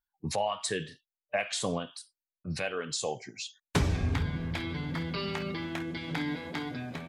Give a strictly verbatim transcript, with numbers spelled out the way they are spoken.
vaunted, excellent veteran soldiers.